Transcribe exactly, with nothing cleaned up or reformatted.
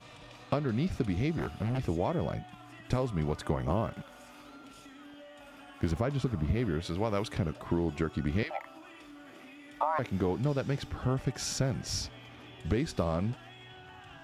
underneath the behavior, underneath the waterline, tells me what's going on. Because if I just look at behavior, it says, wow, that was kind of cruel, jerky behavior. I can go, no, that makes perfect sense based on